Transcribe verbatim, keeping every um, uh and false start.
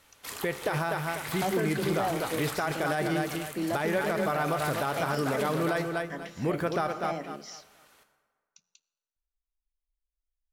पेट्टाहा कृषि नीतिका विस्तारका लागि बाहिरका परामर्शदाताहरू लगाउनुलाई मूर्खता